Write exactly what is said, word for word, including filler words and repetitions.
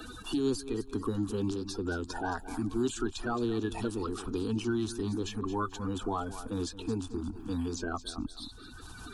Few escaped the grim vengeance of that attack, and Bruce retaliated heavily for the injuries the English had worked on his wife and his kinsmen in his absence.